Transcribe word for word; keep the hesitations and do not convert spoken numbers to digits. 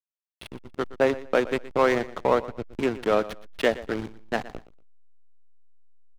She was replaced by Victorian Court of Appeal judge Geoffrey Neppin.